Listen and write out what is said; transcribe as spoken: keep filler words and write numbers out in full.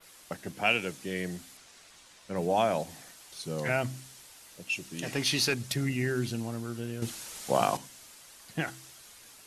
a competitive game in a while. So yeah, that should be. I think she said two years in one of her videos. Wow. Yeah.